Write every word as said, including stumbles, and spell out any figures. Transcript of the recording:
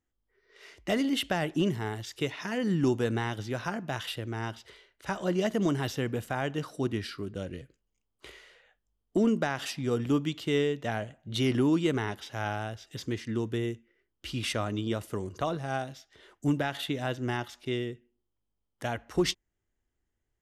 دلیلش بر این هست که هر لوب مغز یا هر بخش مغز فعالیت منحصر به فرد خودش رو داره. اون بخش یا لوبی که در جلوی مغز هست اسمش لوب پیشانی یا فرونتال هست. اون بخشی از مغز که در پشت